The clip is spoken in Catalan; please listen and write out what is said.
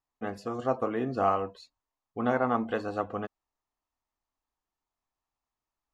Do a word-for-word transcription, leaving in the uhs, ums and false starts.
Amb els seus ratolins a Alps, una gran empresa japonesa